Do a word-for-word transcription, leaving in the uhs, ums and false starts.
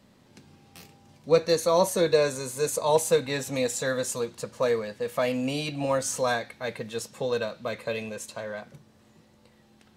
What this also does is this also gives me a service loop to play with. If I need more slack, I could just pull it up by cutting this tie wrap.